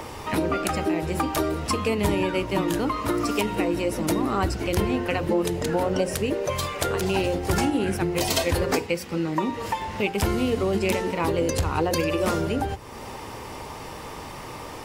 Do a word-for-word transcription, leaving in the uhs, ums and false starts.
టమాటా ketchup add చేసి chicken ఏదైతే ఉందో చికెన్ ఫ్రై చేసామో ఆ చికెన్ని ఇక్కడ బోన్ బోన్లెస్వి అన్నీ వేసుకుని సపరేట్ సపరేట్గా పెట్టేసుకున్నాను. పెట్టేసుకుని రోల్ చేయడానికి రాలేదు, చాలా వేడిగా ఉంది.